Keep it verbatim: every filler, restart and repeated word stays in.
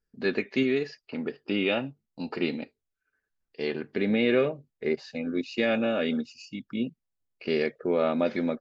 detectives que investigan un crimen. El primero es en Luisiana y Mississippi, que actúa Matthew